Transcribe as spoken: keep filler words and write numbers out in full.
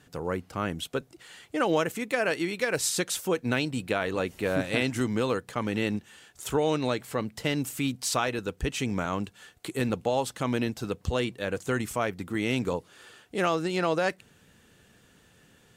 at the right times. But you know what? If you got a if you got a six foot ninety guy like uh, Andrew Miller coming in, throwing like from ten feet side of the pitching mound, and the ball's coming into the plate at a thirty-five degree angle, you know, you know that.